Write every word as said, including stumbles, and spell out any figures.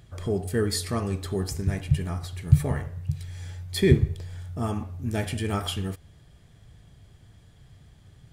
pulled very strongly towards the nitrogen-oxygen or fluorine. Two, um, nitrogen-oxygen or